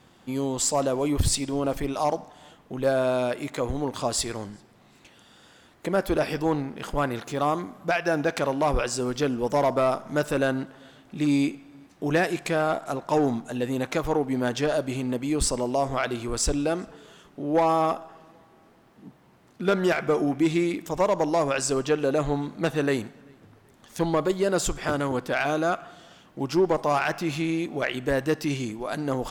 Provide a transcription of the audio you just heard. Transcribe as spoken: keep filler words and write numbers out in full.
يوصل ويفسدون في الأرض أولئك هم الخاسرون. كما تلاحظون إخواني الكرام، بعد أن ذكر الله عز وجل وضرب مثلا لأولئك القوم الذين كفروا بما جاء به النبي صلى الله عليه وسلم ولم يعبأوا به، فضرب الله عز وجل لهم مثلين، ثم بين سبحانه وتعالى وجوب طاعته وعبادته، وأنه